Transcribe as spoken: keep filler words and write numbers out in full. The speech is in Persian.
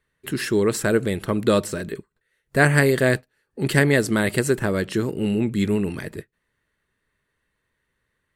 تو شورا سر ونتام داد زده بود. در حقیقت اون کمی از مرکز توجه عموم بیرون اومده.